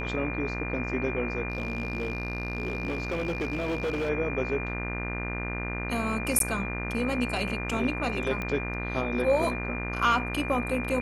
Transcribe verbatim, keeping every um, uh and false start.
सोच रहा हूँ कि उसको कंसीडर कर सकता हूँ, मतलब उसका मतलब कितना वो पड़ जाएगा बजट? आ, किसका? ये वाली का, इलेक्ट्रॉनिक वाली का? इलेक्ट्रिक, हाँ वो इलेक्ट्रॉनिक का। आपकी पॉकेट के